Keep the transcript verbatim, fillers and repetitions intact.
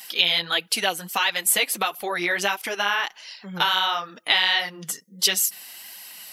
in like two thousand five and six, about four years after that. Mm-hmm. Um, and just